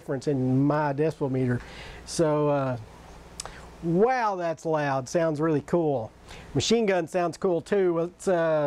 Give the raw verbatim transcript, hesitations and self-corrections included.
difference in my decibel meter. So uh, wow, that's loud. Sounds really cool. Machine gun sounds cool too. Let's uh